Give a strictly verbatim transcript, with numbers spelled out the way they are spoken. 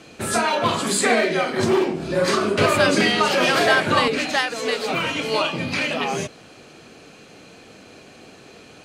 What's up, man? It's Young Don Blaze, Travis Mitchell, one.